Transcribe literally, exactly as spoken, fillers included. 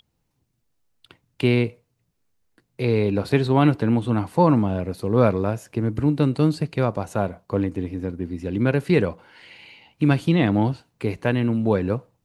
que eh, los seres humanos tenemos una forma de resolverlas, que me pregunto entonces qué va a pasar con la inteligencia artificial. Y me refiero, imaginemos que están en un vuelo